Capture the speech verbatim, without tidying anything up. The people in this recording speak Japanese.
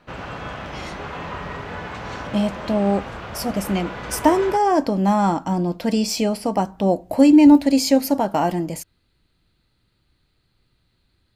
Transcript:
えっと、そうですね。スタンダードな、あの、鶏塩そばと濃いめの鶏塩そばがあるんです。